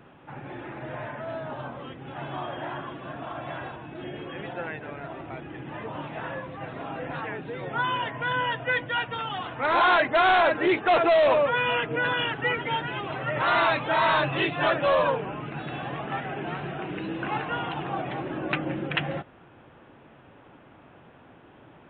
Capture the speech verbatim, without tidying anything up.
Magda diktator! Magda diktator!